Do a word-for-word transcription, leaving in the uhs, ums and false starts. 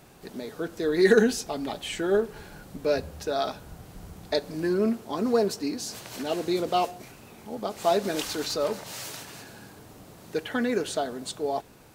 It may hurt their ears, I'm not sure, but uh, at noon on Wednesdays, and that'll be in about, oh, about five minutes or so, the tornado sirens go off.